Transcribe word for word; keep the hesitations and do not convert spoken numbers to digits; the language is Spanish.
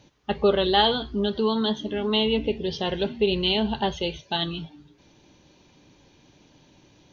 Acorralado, no tuvo más remedio que cruzar los Pirineos hacia Hispania.